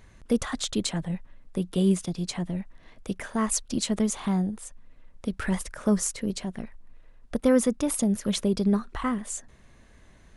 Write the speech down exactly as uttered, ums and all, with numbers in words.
They touched each other. They gazed at each other. They clasped each other's hands. They pressed close to each other. But there was a distance which they did not pass.